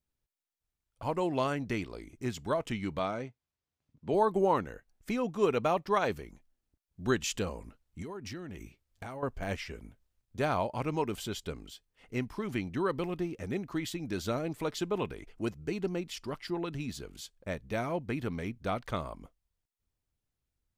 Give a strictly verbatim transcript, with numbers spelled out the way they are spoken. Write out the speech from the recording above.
AutoLine Daily is brought to you by BorgWarner. Feel good about driving. Bridgestone. Your journey, our passion. Dow Automotive Systems. Improving durability and increasing design flexibility with Betamate structural adhesives at dow betamate dot com.